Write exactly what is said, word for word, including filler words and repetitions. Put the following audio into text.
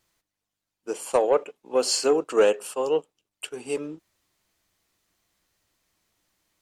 The thought was so dreadful to him.